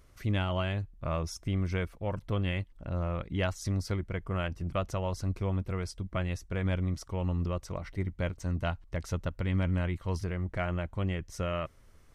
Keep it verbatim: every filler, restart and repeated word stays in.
finále s tým, že v Ortone jazdci museli prekonať dva celé osem kilometrové stúpanie s priemerným sklonom dva celé štyri percenta, tak sa tá priemerná rýchlosť Remka nakoniec